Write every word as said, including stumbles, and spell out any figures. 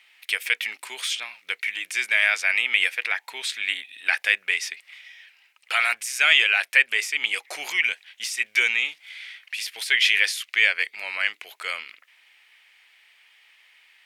qui a fait une course genre, depuis les dix dernières années, mais il a fait la course les, la tête baissée. Pendant dix ans, il a la tête baissée, mais il a couru, là. Il s'est donné. Puis c'est pour ça que j'irais souper avec moi-même pour comme...